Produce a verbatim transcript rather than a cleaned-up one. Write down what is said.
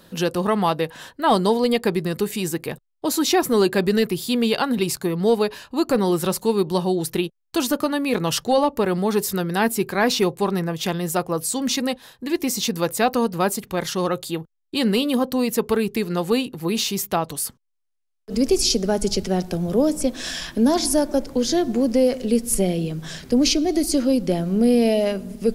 бюджету громади на оновлення кабінету фізики. Осучаснили кабінети хімії, англійської мови, виконали зразковий благоустрій. Тож закономірно школа – переможець в номінації «Кращий опорний навчальний заклад Сумщини» дві тисячі двадцятого - двадцять першого років. І нині готується перейти в новий вищий статус. У дві тисячі двадцять четвертому році наш заклад уже буде ліцеєм, тому що ми до цього йдемо. Ми